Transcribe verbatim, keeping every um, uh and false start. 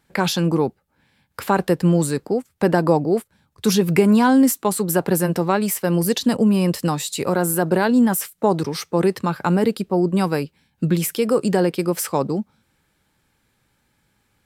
Percussion Group, kwartet muzyków, pedagogów, którzy w genialny sposób zaprezentowali swe muzyczne umiejętności oraz zabrali nas w podróż po rytmach Ameryki Południowej, Bliskiego i Dalekiego Wschodu,